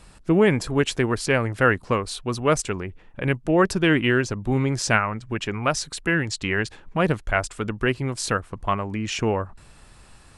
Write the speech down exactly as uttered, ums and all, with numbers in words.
The wind, to which they were sailing very close, was westerly, and it bore to their ears a booming sound which in less experienced ears might have passed for the breaking of surf upon a lee shore.